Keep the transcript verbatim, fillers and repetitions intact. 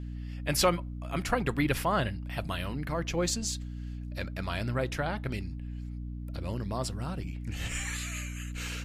And so I'm I'm trying to redefine and have my own car choices. Am, am I on the right track? I mean, I own a Maserati.